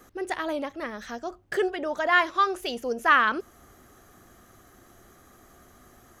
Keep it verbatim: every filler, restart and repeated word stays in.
มันจะอะไรนักหนาคะก็ขึ้นไปดูก็ได้ห้องสี่ศูนย์สาม